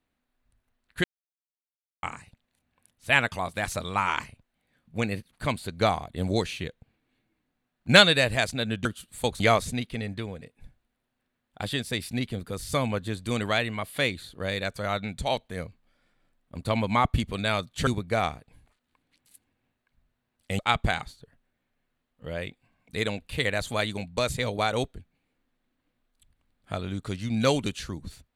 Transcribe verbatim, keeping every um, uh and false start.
Santa Claus, that's a lie when it comes to God and worship. None of that has nothing to do with folks. Y'all sneaking and doing it. I shouldn't say sneaking because some are just doing it right in my face, right? After I didn't taught them. I'm talking about my people now, true with God. And our pastor, right? They don't care. That's why you're going to bust hell wide open. Hallelujah. Because you know the truth.